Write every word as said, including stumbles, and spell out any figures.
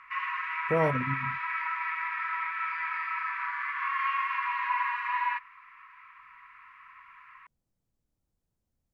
فعلا.